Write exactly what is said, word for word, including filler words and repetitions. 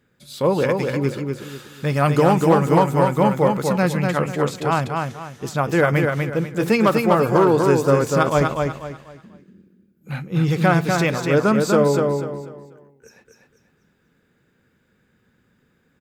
Slowly, Slowly, I think he was, he was thinking, I'm going for it, I'm going for it, I'm going for it. But sometimes when you try to force the time, it's not there. I mean, I mean, the, the thing about the four hundred hurdles is, though, it's not like, you kind of have to stay in a rhythm, so